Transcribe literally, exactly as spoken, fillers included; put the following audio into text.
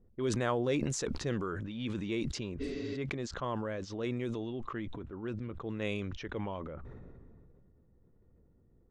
It was now late in September, the eve of the eighteenth. Dick and his comrades lay near the little creek with the rhythmical name Chickamauga.